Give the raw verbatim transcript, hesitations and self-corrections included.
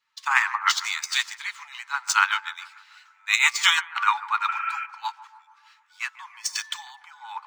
Stajem až tie stretí tribúny dan zaľudených. Nejeďte jedna upada mu tu klopku. Jednom mieste tu obilo